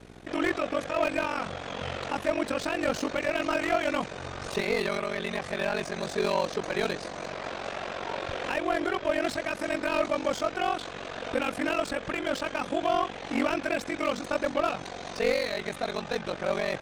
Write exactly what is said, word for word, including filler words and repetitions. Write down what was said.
Tulito, ¿tú estabas ya hace muchos años superior al Madrid hoy o no? Sí, yo creo que en líneas generales hemos sido superiores. Hay buen grupo, yo no sé qué hace el entrenador con vosotros, pero al final los exprime, os saca jugo y van tres títulos esta temporada. Sí, hay que estar contentos, creo que